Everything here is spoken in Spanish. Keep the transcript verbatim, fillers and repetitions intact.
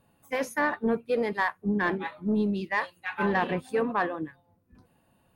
Cesar no tiene la unanimidad en la región valona.